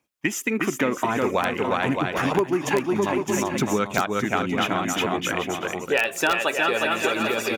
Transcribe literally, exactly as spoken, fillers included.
This thing could go either way, either way, and it would probably take months to work out who the new Chinese level be. Yeah, it sounds like